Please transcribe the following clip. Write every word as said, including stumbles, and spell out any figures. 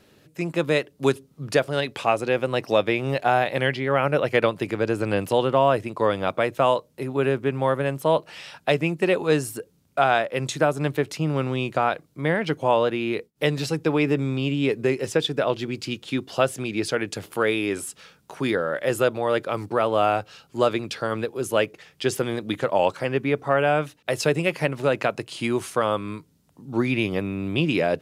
Think of it with definitely like positive and like loving uh, energy around it. Like I don't think of it as an insult at all. I think growing up I felt it would have been more of an insult. I think that it was uh, in two thousand fifteen when we got marriage equality and just like the way the media, the, especially the L G B T Q plus media started to phrase queer as a more like umbrella loving term that was like just something that we could all kind of be a part of. So I think I kind of like got the cue from reading and media.